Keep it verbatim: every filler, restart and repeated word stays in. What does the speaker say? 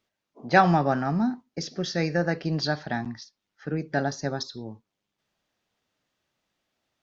Jaume Bonhome és posseïdor de quinze francs, fruit de la seva suor.